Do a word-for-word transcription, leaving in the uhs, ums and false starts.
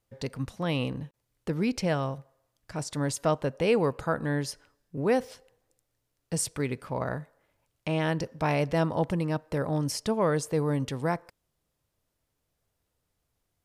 to complain. The retail customers felt that they were partners with Esprit de Corps, and by them opening up their own stores, they were in direct